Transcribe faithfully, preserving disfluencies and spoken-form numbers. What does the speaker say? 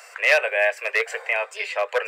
नया लगा है, इसमें देख सकते हैं आप ये शॉपर